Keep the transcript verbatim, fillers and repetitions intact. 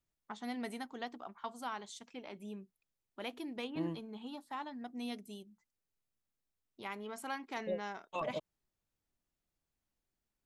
عشان المدينة كلها تبقى محافظة على الشكل القديم، ولكن باين امم. إن هي فعلا مبنية جديد. يعني مثلا كان اه. رحلة